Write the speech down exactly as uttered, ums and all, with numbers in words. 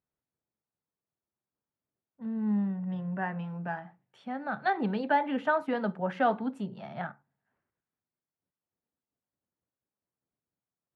嗯，明白明白。天呐，那你们一般这个商学院的博士要读几年呀？